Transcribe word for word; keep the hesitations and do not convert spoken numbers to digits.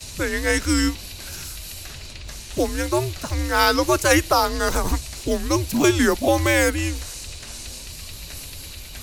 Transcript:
แต่ยังไงคือผมยังต้องทำงานแล้วก็ใช้ตังค์นะครับผมต้องช่วยเหลือพ่อแม่ที่